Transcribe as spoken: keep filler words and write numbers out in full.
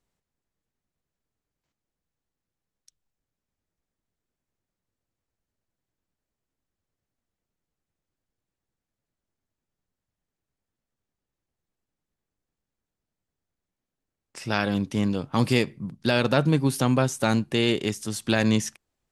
Claro, entiendo. Aunque la verdad me gustan bastante estos planes